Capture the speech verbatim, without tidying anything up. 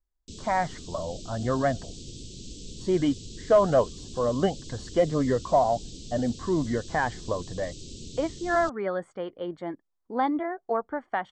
cash flow on your rentals. See the show notes for a link to schedule your call and improve your cash flow today. If you're a real estate agent, lender, or professional,